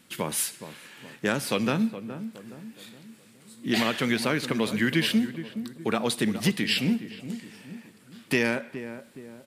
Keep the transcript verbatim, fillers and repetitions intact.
was. Ja, sondern, jemand hat schon gesagt, es kommt aus dem Jüdischen oder aus dem Jiddischen. Der